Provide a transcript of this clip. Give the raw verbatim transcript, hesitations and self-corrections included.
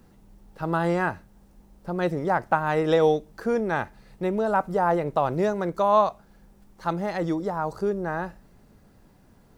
ทำไมอ่ะทำไมถึงอยากตายเร็วขึ้นน่ะในเมื่อรับยาอย่างต่อเนื่องมันก็ทำให้อายุยาวขึ้นนะ